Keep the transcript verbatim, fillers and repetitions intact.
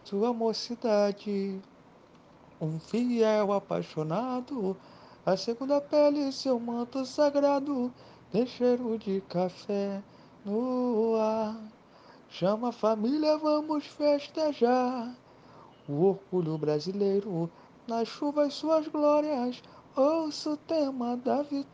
Sua mocidade, um fiel apaixonado, a segunda pele, seu manto sagrado, tem cheiro de café no ar. Chama a família, vamos festejar. O orgulho brasileiro, nas chuvas suas glórias, ouça o tema da vitória.